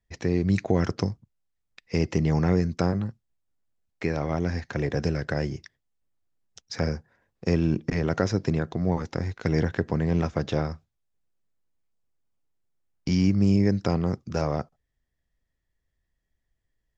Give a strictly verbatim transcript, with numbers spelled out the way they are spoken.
Este, mi cuarto eh, tenía una ventana que daba a las escaleras de la calle. O sea, el, eh, la casa tenía como estas escaleras que ponen en la fachada y mi ventana daba